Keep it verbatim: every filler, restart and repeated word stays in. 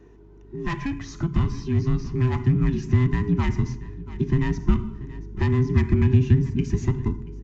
Metrics Scotus users may want to register their devices. If an expert, then his recommendations is accepted.